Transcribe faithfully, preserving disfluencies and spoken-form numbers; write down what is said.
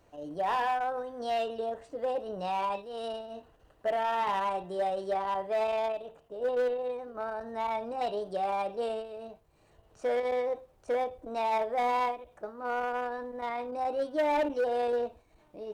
Jaunelik švernelė pradėjo verkti, mano mergelė. Cip, cip, neverk, mano mergelė,